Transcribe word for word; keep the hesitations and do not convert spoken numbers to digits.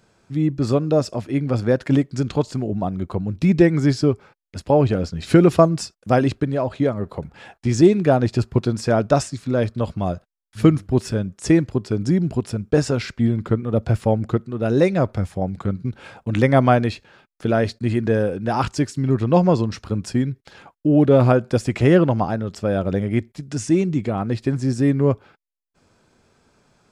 wie besonders auf irgendwas Wert gelegt und sind trotzdem oben angekommen. Und die denken sich so, das brauche ich alles nicht. Firlefanz, weil ich bin ja auch hier angekommen. Die sehen gar nicht das Potenzial, dass sie vielleicht nochmal fünf Prozent, zehn Prozent, sieben Prozent besser spielen könnten oder performen könnten oder länger performen könnten. Und länger meine ich vielleicht nicht in der, in der achtzigsten Minute nochmal so einen Sprint ziehen oder halt, dass die Karriere nochmal ein oder zwei Jahre länger geht. Das sehen die gar nicht, denn sie sehen nur,